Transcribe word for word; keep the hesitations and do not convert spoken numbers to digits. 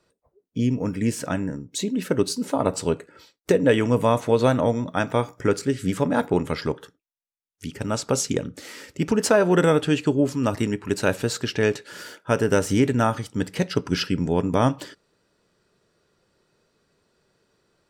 ihm und ließ einen ziemlich verdutzten Vater zurück, denn der Junge war vor seinen Augen einfach plötzlich wie vom Erdboden verschluckt. Wie kann das passieren? Die Polizei wurde dann natürlich gerufen, nachdem die Polizei festgestellt hatte, dass jede Nachricht mit Ketchup geschrieben worden war.